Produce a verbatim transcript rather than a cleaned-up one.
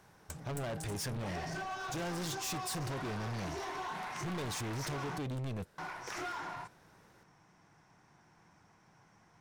他们来陪衬美，就像是去衬托别人的美。其实美学是透过对立面的